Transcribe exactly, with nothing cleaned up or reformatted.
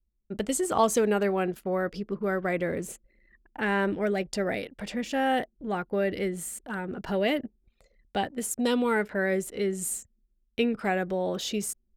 But this is also another one for people who are writers um, or like to write. Patricia Lockwood is um, a poet, but this memoir of hers is incredible. She's